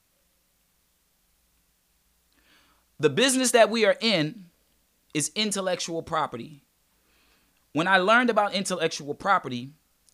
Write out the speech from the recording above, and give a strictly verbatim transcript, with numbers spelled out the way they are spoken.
The business that we are in is intellectual property. When I learned about intellectual property,